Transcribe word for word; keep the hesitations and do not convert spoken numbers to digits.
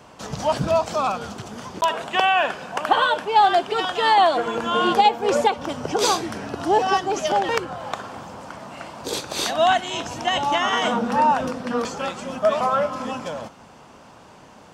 What offer? That's good! Come on, Fiona, good girl! Need every second, come on! Work on this one! Come on, each second!